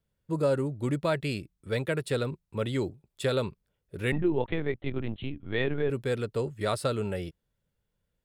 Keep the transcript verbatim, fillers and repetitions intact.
బాపుగారు గుడిపాటి వెంకటచలం మరియు చలం రెండూ ఒకే వ్యక్తి గురించి వేర్వేరు పేర్లతో వ్యాసాలున్నాయి.